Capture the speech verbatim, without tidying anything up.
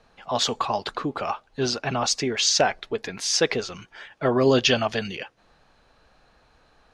also called Kuka, is an austere sect within Sikhism, a religion of India.